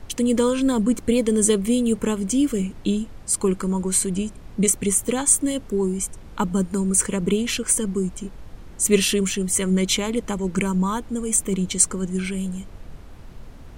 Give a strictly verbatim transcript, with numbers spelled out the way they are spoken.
что не должна быть предана забвению правдивая и, сколько могу судить, беспристрастная повесть об одном из храбрейших событий, свершившемся в начале того громадного исторического движения.